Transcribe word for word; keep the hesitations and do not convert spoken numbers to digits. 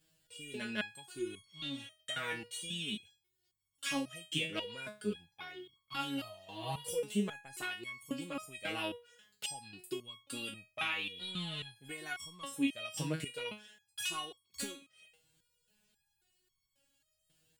ที่นั้นๆก็คือการที่เขาให้เกียรติเรามากเกินไปอ๋อเหรอคนที่มาประสานงานคนที่มาคุยกับเราถ่อมตัวเกินไปเวลาเขามาคุยกับเราเขามาคิดกับเราเขาคือ